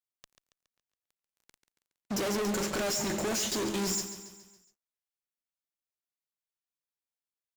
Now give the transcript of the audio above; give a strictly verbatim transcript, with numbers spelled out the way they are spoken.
Дяденька в красной кошке из